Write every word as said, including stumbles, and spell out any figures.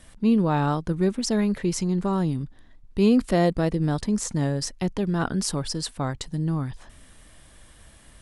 Meanwhile, the rivers are increasing in volume, being fed by the melting snows at their mountain sources far to the north.